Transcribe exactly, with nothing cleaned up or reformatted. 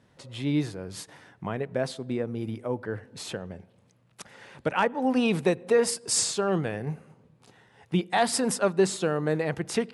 to Jesus, mine at best will be a mediocre sermon. But I believe that this sermon, the essence of this sermon, and particularly